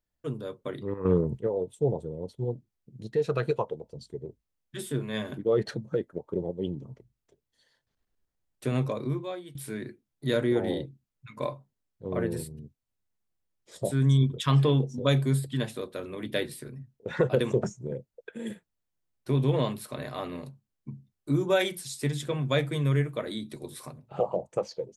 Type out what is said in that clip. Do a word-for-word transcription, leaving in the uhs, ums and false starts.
るんだ、やっぱり。うん。いや、そうなんですよね。私も自転車だけかと思ったんですけど、ですよね。意外とバイクも車もいいんだとじゃあなんか、ウーバーイーツやるよ思って。り、なんか、あれです。はい。うん。普通にちゃんとそバイク好きな人だったら乗りたいですよね。あ、う、でも、そうですね。どう、どうなんですかね。あの、ウーバーイーツしてる時間もバイクに乗れるからいいってことですかね。あ、確かに